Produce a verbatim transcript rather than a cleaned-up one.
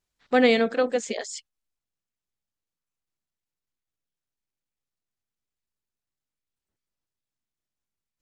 Bueno, yo no creo que sea así.